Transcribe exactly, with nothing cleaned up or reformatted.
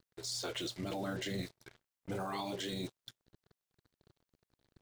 such as metallurgy, mineralogy,